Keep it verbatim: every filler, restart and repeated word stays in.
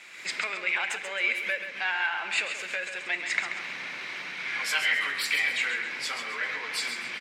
It's probably hard to believe, but uh, I'm sure it's the first of many to come. I was having a quick scan through some of the records and